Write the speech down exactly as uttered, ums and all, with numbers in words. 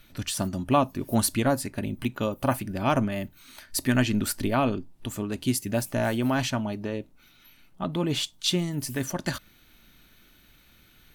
tot ce s-a întâmplat, e o conspirație care implică trafic de arme, spionaj industrial, tot felul de chestii de astea, e mai așa, mai de adolescenți, de foarte